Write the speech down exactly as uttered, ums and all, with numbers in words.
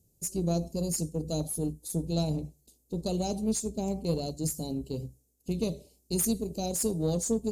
इसकी बात करें सुप्रताप शुक्ला है, तो कलराज मिश्र कहाँ के, राजस्थान के, ठीक है। इसी प्रकार से वॉर्सो के